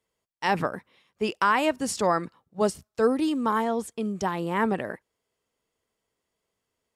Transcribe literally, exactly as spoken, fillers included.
ever. The eye of the storm was thirty miles in diameter.